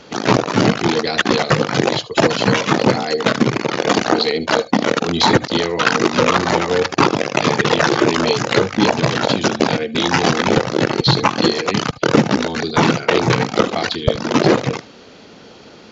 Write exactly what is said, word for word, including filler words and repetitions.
legati al discorso agrario. Per esempio, ogni sentiero ha un numero di riferimento, qui abbiamo deciso di dare dei nomi ai sentieri in modo da rendere più facile